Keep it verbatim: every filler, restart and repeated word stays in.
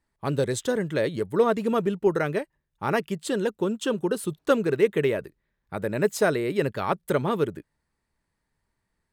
அந்த ரெஸ்டாரண்ட்ல எவ்ளோ அதிகமா பில் போடுறாங்க, ஆனா கிச்சன்ல கொஞ்சம் கூட சுத்தம்ங்கறதே கிடையாது, அத நெனச்சாலே எனக்கு ஆத்திரமா வருது.